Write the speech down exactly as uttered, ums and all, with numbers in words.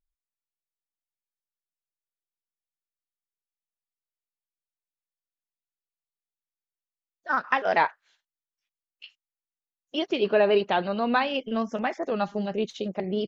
No, allora, io ti dico la verità, non ho mai, non sono mai stata una fumatrice incallita.